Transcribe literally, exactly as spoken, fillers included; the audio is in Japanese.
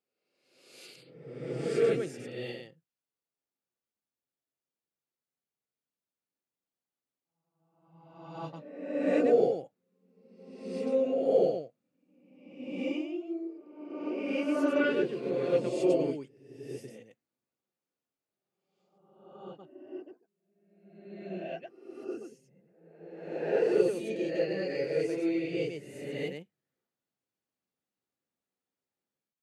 面白いですね。あえでも一度も演奏された曲が多分多いですね。